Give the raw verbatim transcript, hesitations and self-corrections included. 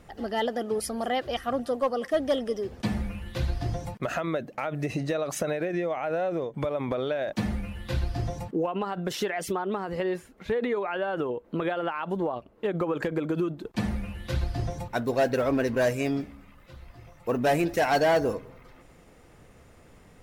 magaalada Dhuusamareeb ee xarunta gobolka Galgaduud maxamed cabdi jalaqsane radio cadaado balanballe waa mahad bashiir cismaan mahad xilif radio cadaado magaalada Caabudwaaq ee gobolka Galgaduud Abduqaadir Umar Ibrahim warbaahinta cadaado